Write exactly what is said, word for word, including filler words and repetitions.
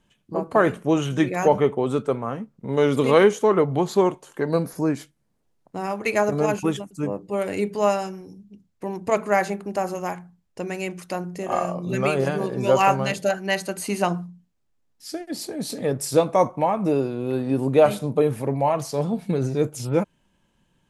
Ok, Opa, e depois digo-te obrigada. qualquer coisa também, mas de Sim. resto, olha, boa sorte, fiquei mesmo feliz. Ah, obrigada Fiquei pela mesmo feliz ajuda por ti. pela- por- e pela, por, pela coragem que me estás a dar. Também é importante ter eh, Ah, os não amigos do, é? do meu lado Exatamente. nesta, nesta decisão. Sim, sim, sim, a decisão está tomada e Sim, ligaste-me para informar só, mas a decisão.